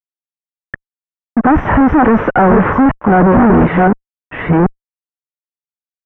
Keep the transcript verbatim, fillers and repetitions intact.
Was heißt das auf lateinischer?